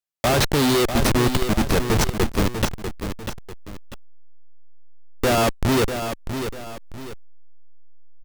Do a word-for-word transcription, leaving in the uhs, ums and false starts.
آج کا یہ ایپیسوڈ